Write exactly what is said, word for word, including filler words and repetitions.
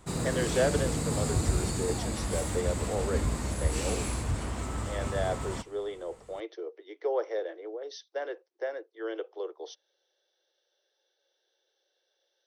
And there's evidence from other jurisdictions that they have already failed, and that there's really no point to it. But you go ahead anyways. Then it then it, you're into political.